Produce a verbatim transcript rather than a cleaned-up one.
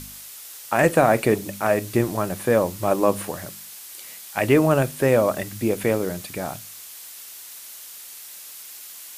I thought I could, I didn't want to fail my love for him. I didn't want to fail and be a failure unto God.